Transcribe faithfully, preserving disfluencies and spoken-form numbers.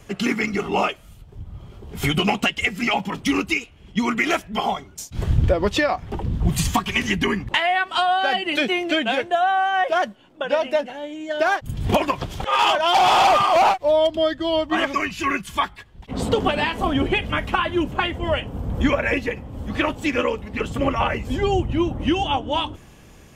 like living your life. If you do not take every opportunity, you will be left behind. Dad, what's up? What's this fucking idiot doing? Am I the thing that I know? Dad, Dad, Dad, Dad! Hold on! Oh, oh, oh my god! I have no insurance, fuck! Stupid asshole, you hit my car, you pay for it! You are Asian! You cannot see the road with your small eyes! You, you, you are walk!